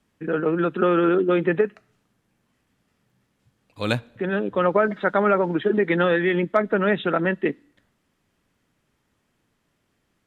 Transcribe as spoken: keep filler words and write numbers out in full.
lo, lo, lo, lo, lo intenté. Hola. Con lo cual sacamos la conclusión de que no, el impacto no es solamente